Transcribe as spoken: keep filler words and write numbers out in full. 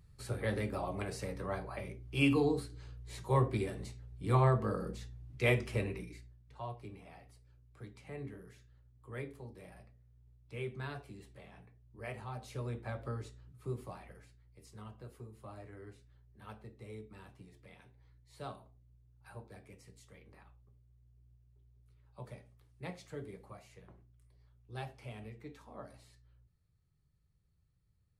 So here they go. I'm going to say it the right way. Eagles, scorpions, yardbirds, dead Kennedys, talking heads, pretenders, Grateful Dead, Dave Matthews Band, Red Hot Chili Peppers, Foo Fighters. It's not the Foo Fighters, not the Dave Matthews Band. So I hope that gets it straightened out. Okay, next trivia question. Left-handed guitarist.